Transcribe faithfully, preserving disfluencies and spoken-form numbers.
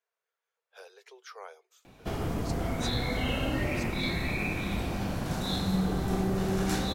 Her little triumph.